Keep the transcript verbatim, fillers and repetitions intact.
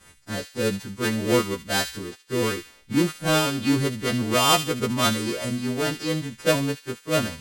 I said, to bring Wardrop back to his story, you found you had been robbed of the money, and you went in to tell Mister Fleming.